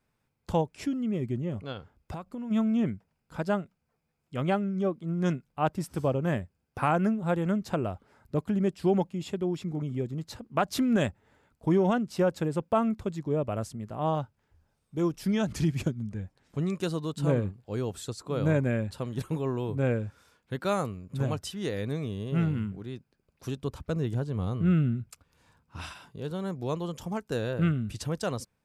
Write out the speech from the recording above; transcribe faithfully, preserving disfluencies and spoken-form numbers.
더 큐님의 의견이에요. 네. 박근홍 형님 가장 영향력 있는 아티스트 발언에 반응하려는 찰나 너클림의 주워먹기 섀도우 신공이 이어지니 차, 마침내 고요한 지하철에서 빵 터지고야 말았습니다. 아 매우 중요한 드립이었는데 본인께서도 참 네. 어이없으셨을 거예요. 네네. 참 이런 걸로. 네. 그러니까 정말 네. 티비 예능이 음. 우리 굳이 또 답변을 얘기하지만 음. 아, 예전에 무한도전 처음 할 때 음. 비참했지 않았어?